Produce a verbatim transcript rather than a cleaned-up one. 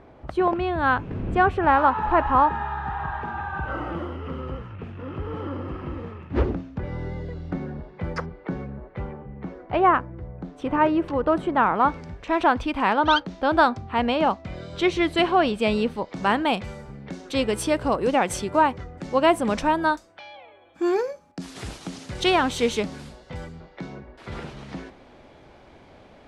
救命啊！僵尸来了，快跑！哎呀，其他衣服都去哪儿了？穿上 T 台了吗？等等，还没有。这是最后一件衣服，完美。这个切口有点奇怪，我该怎么穿呢？嗯，这样试试。